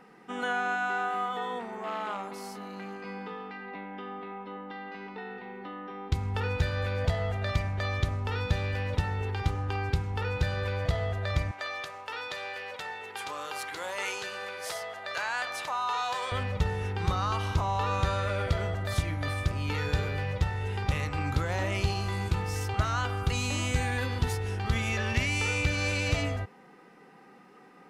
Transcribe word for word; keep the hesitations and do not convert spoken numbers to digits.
Now I see twas grace that taught my heart to fear, and grace my fears relieved.